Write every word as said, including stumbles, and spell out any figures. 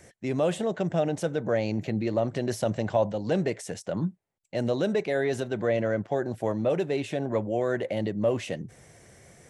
The emotional components of the brain can be lumped into something called the limbic system, and the limbic areas of the brain are important for motivation, reward, and emotion.